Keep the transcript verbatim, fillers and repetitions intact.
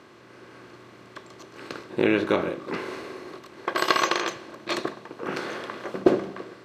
You just got it.